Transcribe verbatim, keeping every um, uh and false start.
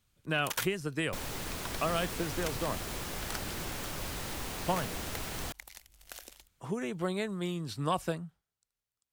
Now, here's the deal. All right, Fizdale's gone. Fine. Who they bring in means nothing.